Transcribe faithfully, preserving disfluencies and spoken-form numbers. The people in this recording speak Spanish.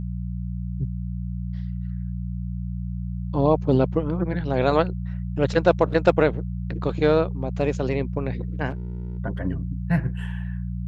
Oh, pues la, pro- mira, la gran, ma- el ochenta por ciento pre- escogió matar y salir impune. Ah, Tan cañón.